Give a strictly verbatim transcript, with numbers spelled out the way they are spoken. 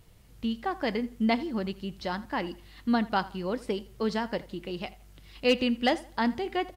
टीकाकरण नहीं होने की जानकारी मनपा की ओर से उजागर की गई है। अठारह प्लस अंतर्गत